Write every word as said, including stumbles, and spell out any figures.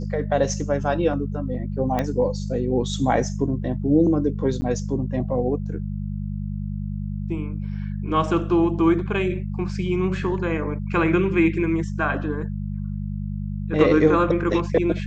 e parece que vai variando também, é que eu mais gosto. Aí eu ouço mais por um tempo uma, depois mais por um tempo a outra. Sim. Nossa, eu tô doido pra ir, conseguir ir num show dela, porque ela ainda não veio aqui na minha cidade, né? Eu tô é, doido eu, pra ela vir pra eu conseguir ir no show.